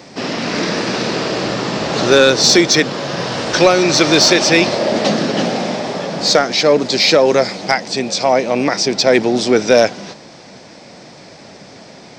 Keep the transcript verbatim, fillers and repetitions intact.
The suited clones of the city sat shoulder to shoulder, packed in tight on massive tables with their